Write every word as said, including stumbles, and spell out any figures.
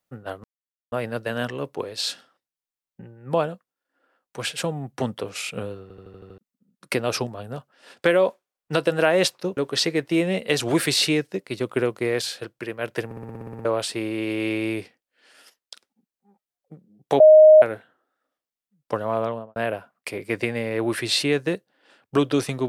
No, no, y no tenerlo, pues, mm, bueno, pues son puntos eh, que no suman, ¿no? Pero no tendrá esto. Lo que sí que tiene es Wi-Fi siete, que yo creo que es el primer término así popular, por llamarlo de alguna manera, que, que tiene Wi-Fi siete, Bluetooth cinco